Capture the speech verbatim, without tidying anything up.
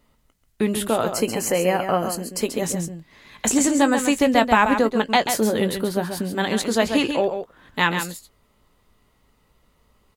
ønsker og ting og sager og sådan ting, jeg sådan... Altså ligesom da man fik den der Barbie-dukke, man altid havde ønsket sig. Sådan, man har ønsket sig et helt år nærmest.